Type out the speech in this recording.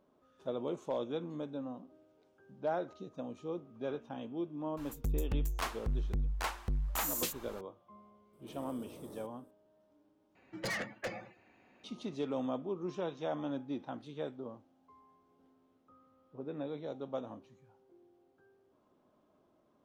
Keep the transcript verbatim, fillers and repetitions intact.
طلبای فاضل میمدن و در که تموم شد در تنگ بود، ما مثل تیغی فشرده شدیم. نقاطی طلبا روشم هم مشکی جوان کی که جلو اومد بود روش هر که من دید همچی کرد و خدا نگاه کرد و بعد همچی کرد.